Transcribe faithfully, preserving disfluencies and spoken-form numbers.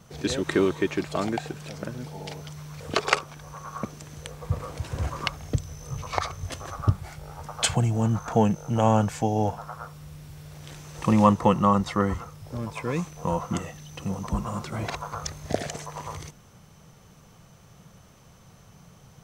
This will kill a chytrid fungus if it's present. twenty-one point nine four. twenty-one point nine three. nine three? Oh, yeah, twenty-one point nine three.